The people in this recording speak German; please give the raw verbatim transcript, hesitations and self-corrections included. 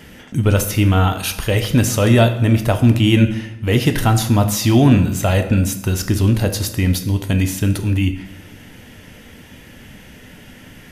über das Thema sprechen. Es soll ja nämlich darum gehen, welche Transformationen seitens des Gesundheitssystems notwendig sind, um die